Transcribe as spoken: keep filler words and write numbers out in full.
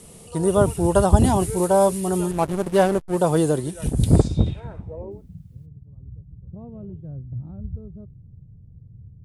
কিন্তু এবার পুরোটা তো হয়নি, এখন পুরোটা মানে মাটির পাটি দেওয়া হলে পুরোটা হয়ে যেত আর কি। সব আলু চাষ, ধান তো সব